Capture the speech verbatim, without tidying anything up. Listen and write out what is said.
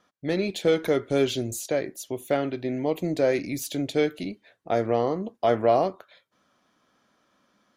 Many Turco-Persian states were founded in modern-day eastern Turkey, Iran, Iraq,